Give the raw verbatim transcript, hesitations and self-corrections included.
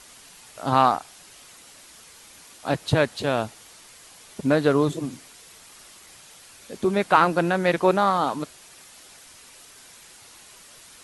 हाँ। अच्छा अच्छा। मैं जरूर सुन। तुम एक काम करना मेरे को ना।